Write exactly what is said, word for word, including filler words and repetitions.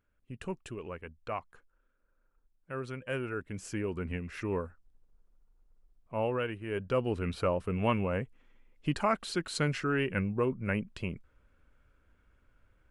He took to it like a duck. There was an editor concealed in him, sure. Already he had doubled himself in one way. He talked sixth century and wrote nineteenth.